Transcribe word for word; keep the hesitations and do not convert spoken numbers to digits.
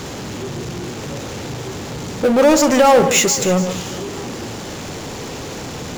Угроза для общества.